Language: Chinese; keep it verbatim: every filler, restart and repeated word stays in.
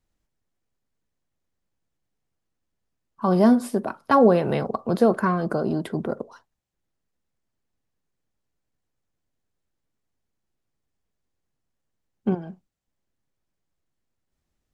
好像是吧，但我也没有玩，我只有看到一个 YouTuber 玩。嗯，